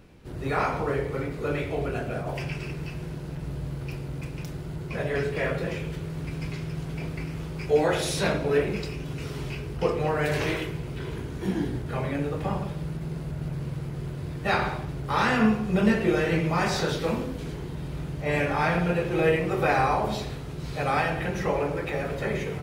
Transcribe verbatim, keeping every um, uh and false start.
The operator, let me, let me open that valve. And here's the cavitation. Or simply put more energy coming into the pump. Now, I am manipulating my system, and I am manipulating the valves, and I am controlling the cavitation.